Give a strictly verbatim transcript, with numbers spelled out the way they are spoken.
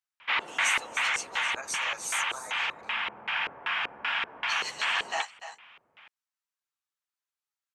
Listo, muchísimas gracias. Bye.